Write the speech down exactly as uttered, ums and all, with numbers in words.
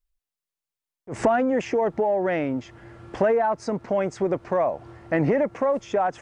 To find your short ball range, play out some points with a pro and hit approach shots